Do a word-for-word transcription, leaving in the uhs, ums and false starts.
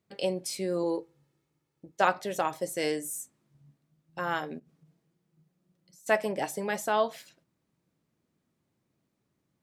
into doctor's offices, um, second guessing myself